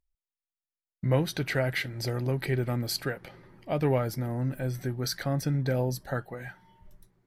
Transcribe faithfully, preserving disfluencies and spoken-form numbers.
Most attractions are located on the Strip, otherwise known as the Wisconsin Dells Parkway.